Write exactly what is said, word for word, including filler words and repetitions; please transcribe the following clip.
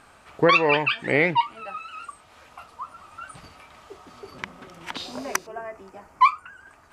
Cuervo, ven. Venga. Venga, con la gatilla.